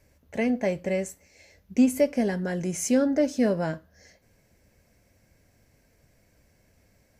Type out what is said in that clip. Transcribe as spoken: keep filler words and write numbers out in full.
treinta y tres, dice que la maldición de Jehová